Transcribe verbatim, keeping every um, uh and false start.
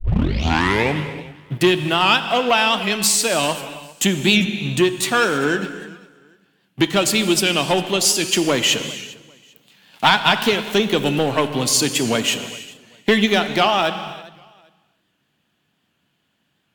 did not allow himself to be deterred because he was in a hopeless situation. I, I can't think of a more hopeless situation. Here you got God